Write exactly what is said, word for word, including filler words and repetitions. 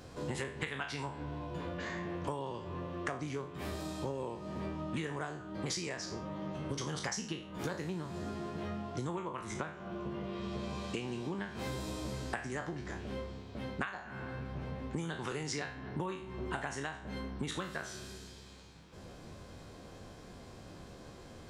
ese jefe máximo, o caudillo, o líder moral, mesías, o mucho menos cacique. Yo ya termino y no vuelvo a participar en ninguna actividad pública. Nada. Ni una conferencia. Voy a cancelar mis cuentas.